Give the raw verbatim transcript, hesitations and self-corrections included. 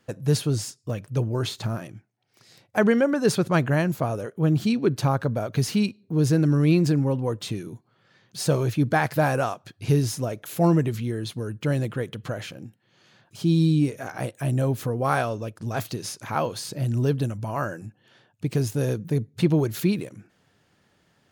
this was like the worst time. I remember this with my grandfather when he would talk about, because he was in the Marines in World War Two. So if you back that up, his like formative years were during the Great Depression. He, I, I know for a while, like left his house and lived in a barn because the, the people would feed him.